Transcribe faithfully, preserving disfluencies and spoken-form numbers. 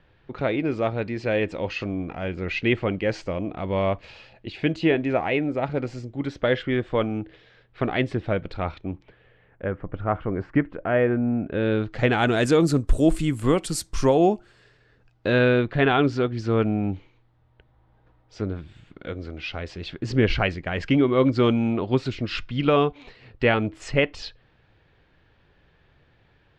Ukraine-Sache, die ist ja jetzt auch schon, also Schnee von gestern, aber ich finde hier in dieser einen Sache, das ist ein gutes Beispiel von, von Einzelfall betrachten. Äh, von Betrachtung. Es gibt einen, äh, keine Ahnung, also irgend so ein Profi, Virtus Pro, äh, keine Ahnung, es ist irgendwie so ein, so eine, irgend so eine Scheiße, ich, ist mir scheißegal. Es ging um irgend so einen russischen Spieler, der ein Z